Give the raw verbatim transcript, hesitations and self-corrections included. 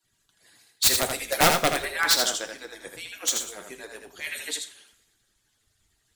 Se facilitarán papeleras a asociaciones de vecinos, asociaciones de mujeres,